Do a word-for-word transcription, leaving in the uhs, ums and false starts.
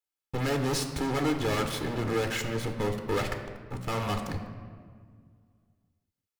He made this two hundred yards in the direction he supposed correct, and found nothing.